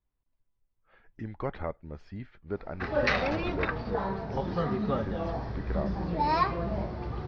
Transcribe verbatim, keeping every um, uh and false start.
Im Gotthardmassiv wird eine Fuchs-Orthodoxe aus Christensitzung begraben.